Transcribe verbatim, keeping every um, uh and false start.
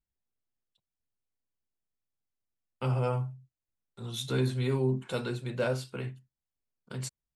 Aham. Nos dois mil, tá dois mil e dez por aí.